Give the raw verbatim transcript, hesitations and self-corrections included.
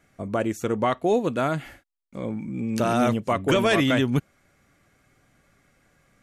Бориса Рыбакова, да, так, говорили мы.